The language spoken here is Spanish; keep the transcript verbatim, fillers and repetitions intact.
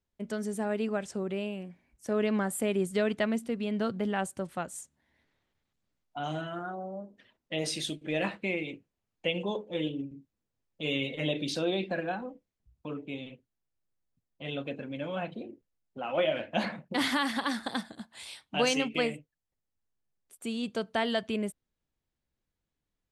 Entonces averiguar sobre, sobre más series. Yo ahorita me estoy viendo The Last of Us. Ah, eh, si supieras que tengo el, eh, el episodio ahí cargado, porque en lo que terminemos aquí, la voy a ver. Bueno, Así pues que sí, total, la tienes.